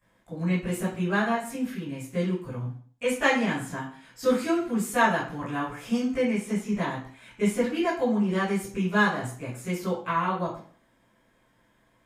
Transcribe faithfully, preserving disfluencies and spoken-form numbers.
como una empresa privada sin fines de lucro. Esta alianza surgió impulsada por la urgente necesidad de servir a comunidades privadas de acceso a agua